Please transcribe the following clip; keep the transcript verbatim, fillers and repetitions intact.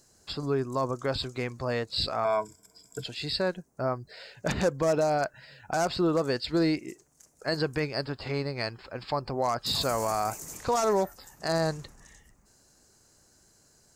absolutely love aggressive gameplay. It's um, that's what she said. Um, but uh, I absolutely love it. It's really it ends up being entertaining and and fun to watch. So uh, Collateral and.